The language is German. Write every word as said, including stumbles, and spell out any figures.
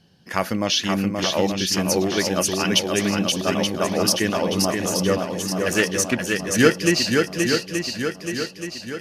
Kaffeemaschinen, Kaffeemaschinen auch ein bisschen Sensorik anspringen und dann auch wieder ausgehen, automatisiert. Also es gibt wirklich, wirklich, wirklich, wirklich, wirklich, wirklich